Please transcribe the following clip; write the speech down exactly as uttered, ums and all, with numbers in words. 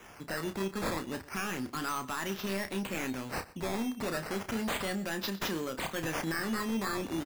thirty-three percent with Prime on all body care and candles. Then get a fifteen stem bunch of tulips for just nine ninety-nine each.